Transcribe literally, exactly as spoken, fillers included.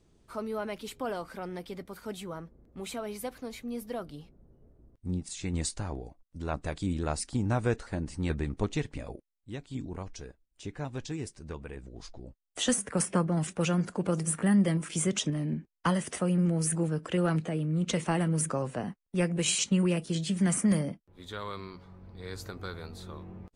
Chomiłam jakieś pole ochronne, kiedy podchodziłam. Musiałeś zepchnąć mnie z drogi. Nic się nie stało. Dla takiej laski nawet chętnie bym pocierpiał. Jaki uroczy. Ciekawe, czy jest dobry w łóżku. Wszystko z tobą w porządku pod względem fizycznym, ale w twoim mózgu wykryłam tajemnicze fale mózgowe. Jakbyś śnił jakieś dziwne sny. Widziałem, nie jestem pewien co.